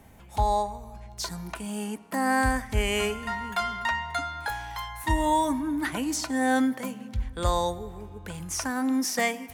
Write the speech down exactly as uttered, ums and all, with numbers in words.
可曾記得起？歡喜傷悲，老病生死。